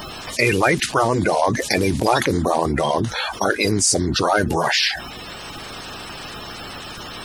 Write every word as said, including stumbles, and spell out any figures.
A light brown dog and a black and brown dog are in some dry brush.